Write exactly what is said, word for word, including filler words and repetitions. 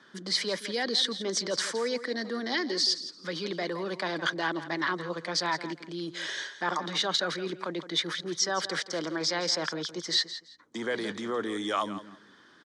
Dus via via, dus zoek mensen die dat voor je kunnen doen. Hè? Dus wat jullie bij de horeca hebben gedaan of bij een aantal horecazaken, die, die waren enthousiast over jullie product. Dus je hoeft het niet zelf te vertellen, maar zij zeggen, weet je, dit is... Die, werden, die worden je aan